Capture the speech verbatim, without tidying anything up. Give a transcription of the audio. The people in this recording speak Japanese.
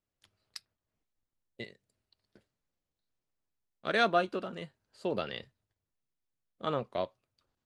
え、あれはバイトだね。そうだね。あ、なんか、